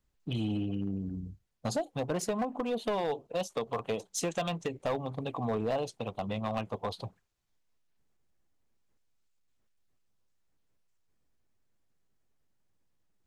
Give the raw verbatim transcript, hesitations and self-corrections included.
Y no sé, me parece muy curioso esto, porque ciertamente da un montón de comodidades, pero también a un alto costo.